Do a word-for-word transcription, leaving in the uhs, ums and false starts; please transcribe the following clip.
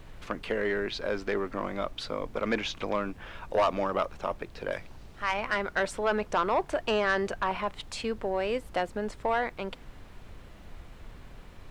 different carriers as they were growing up. So, but I'm interested to learn a lot more about the topic today. Hi, I'm Ursula McDonald, and I have two boys. Desmond's four, and